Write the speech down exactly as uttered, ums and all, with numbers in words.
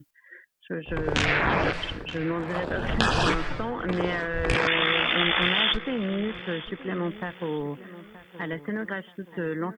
je, je, je n'en dirai pas plus pour l'instant, mais euh, on, on a ajouté une minute supplémentaire au, à la scénographie de l'ancien